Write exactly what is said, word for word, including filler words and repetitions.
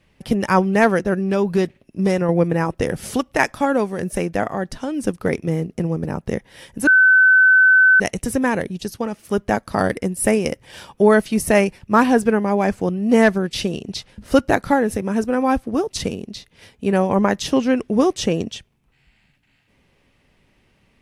Can I'll never, there are no good men or women out there. Flip that card over and say there are tons of great men and women out there. It's a, it doesn't matter. You just want to flip that card and say it. Or if you say my husband or my wife will never change, flip that card and say my husband or my wife will change, you know, or my children will change.